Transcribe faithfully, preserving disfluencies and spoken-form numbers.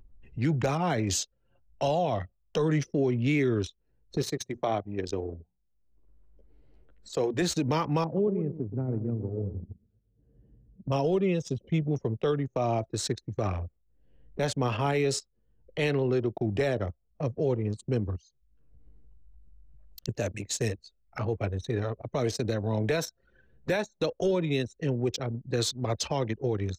You guys are thirty-four years to sixty-five years old. So this is my, my audience is not a younger audience. My audience is people from thirty-five to sixty-five. That's my highest analytical data of audience members. If that makes sense. I hope I didn't say that. I probably said that wrong. That's that's the audience in which I'm, that's my target audience.